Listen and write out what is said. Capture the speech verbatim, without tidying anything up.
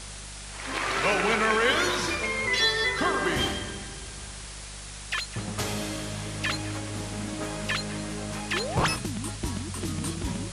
The winner is Kirby.